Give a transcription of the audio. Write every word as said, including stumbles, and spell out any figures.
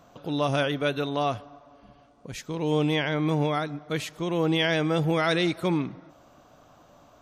اتقوا الله عباد الله واشكروا نعمه واشكروا نعمه عليكم